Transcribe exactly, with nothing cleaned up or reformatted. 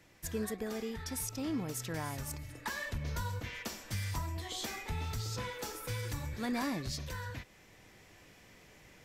Skin's ability to stay moisturized. Laneige.